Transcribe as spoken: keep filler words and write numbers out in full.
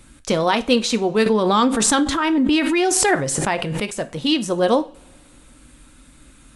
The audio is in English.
Still, I think she will wiggle along for some time and be of real service if I can fix up the heaves a little.